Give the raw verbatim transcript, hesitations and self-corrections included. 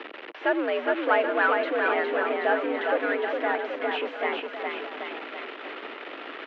Suddenly, her flight wound to an end with a dozen flickering steps, and she sank.